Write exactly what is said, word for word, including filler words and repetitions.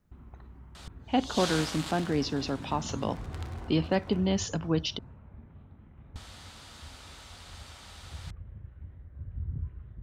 Headquarters and fundraisers are possible, the effectiveness of which